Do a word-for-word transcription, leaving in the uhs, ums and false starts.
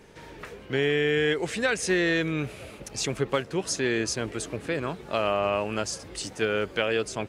Mais au final, c'est si on fait pas le tour, c'est un peu ce qu'on fait, non euh, On a cette petite période sans